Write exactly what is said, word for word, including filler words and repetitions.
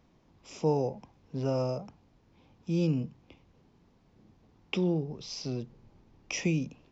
for the industry